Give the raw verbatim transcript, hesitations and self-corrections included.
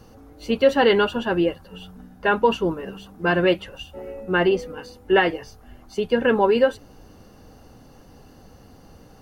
Sitios arenosos abiertos, campos húmedos, barbechos, marismas, playas, sitios removidos